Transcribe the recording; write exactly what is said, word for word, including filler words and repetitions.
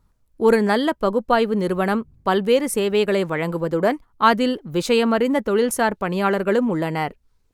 ஒரு நல்ல பகுப்பாய்வு நிறுவனம் பல்வேறு சேவைகளை வழங்குவதுடன் அதில் விஷயமறிந்த தொழில்சார் பணியாளர்களும் உள்ளனர்.